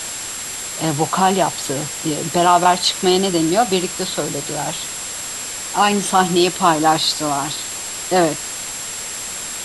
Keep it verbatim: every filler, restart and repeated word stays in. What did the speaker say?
E, vokal yaptı. E, beraber çıkmaya ne deniyor? Birlikte söylediler. Aynı sahneyi paylaştılar. Evet.